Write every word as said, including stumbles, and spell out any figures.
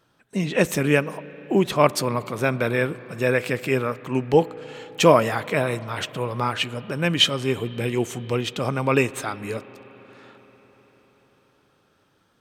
És egyszerűen úgy harcolnak az emberért, a gyerekekért, a klubok, csalják el egymástól a másikat, de nem is azért, hogy be jó futballista, hanem a létszám miatt.